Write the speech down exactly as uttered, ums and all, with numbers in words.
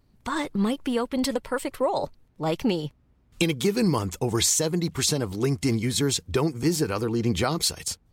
but might be open to the perfect role, like me. In a given month, over seventy percent of LinkedIn users don't visit other leading job sites.